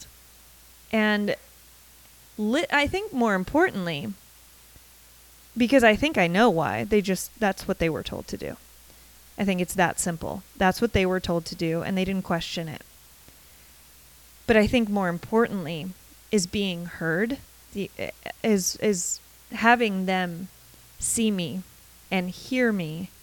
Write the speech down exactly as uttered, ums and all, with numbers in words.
And li- I think more importantly, because I think I know why, they just, that's what they were told to do. I think it's that simple. That's what they were told to do, and they didn't question it. But I think more importantly is being heard, the, is is having them see me and hear me